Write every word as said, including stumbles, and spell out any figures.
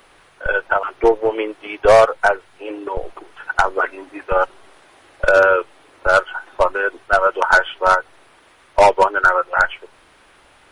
دومین دیدار از این نوع بود. اولین دیدار در سال نود و هشت و آبان نود و هشت بود.